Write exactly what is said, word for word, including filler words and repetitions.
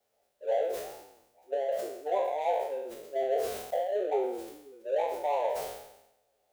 right? That what often will always more power.